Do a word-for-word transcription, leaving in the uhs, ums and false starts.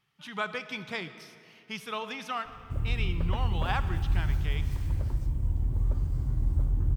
by baking cakes. He said, oh, these aren't any normal average kind of cake.